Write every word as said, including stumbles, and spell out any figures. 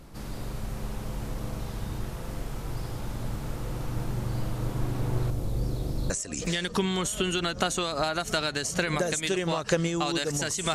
یعنی کوم ستونزونه تاسو هدف دغه د سترې محکمې او د اختصاصي